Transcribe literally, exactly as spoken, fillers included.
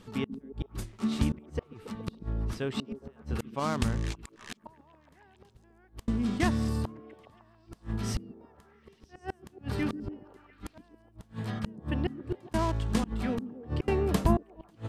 be a turkey, she'd be safe. So she said to the farmer, "Yes, you definitely not what you're looking for.